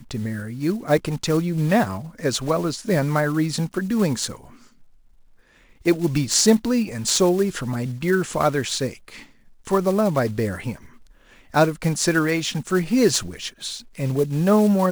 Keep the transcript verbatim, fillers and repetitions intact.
to marry you, I can tell you now, as well as then, my reason for doing so. It will be simply and solely for my dear father's sake, for the love I bear him, out of consideration for his wishes, and would no more